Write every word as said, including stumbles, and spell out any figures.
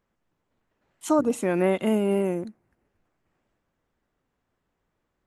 そうですよね。ええ、